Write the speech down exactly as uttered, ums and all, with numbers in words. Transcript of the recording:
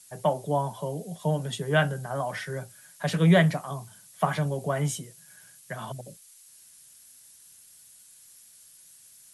来曝光，和和我们学院的男老师还是个院长发生过关系，然后。